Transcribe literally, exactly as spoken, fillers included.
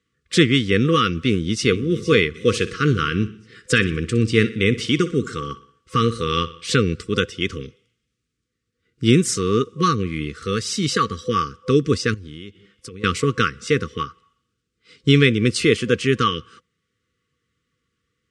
至于淫乱并一切污秽或是贪婪，在你们中间连提都不可，方合圣徒的体统。淫词、妄语和戏笑的话都不相宜，总要说感谢的话，因为你们确实的知道